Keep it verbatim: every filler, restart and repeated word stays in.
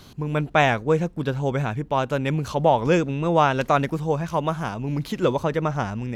มึงมันแปลกเว้ยถ้ากูจะโทรไปหาพี่ปอยตอนนี้มึงเขาบอกเลิกมึงเมื่อวานแล้วตอนนี้กูโทรให้เขามาหามึงมึงคิดเหรอว่าเขาจะมาหามึงเนี่ย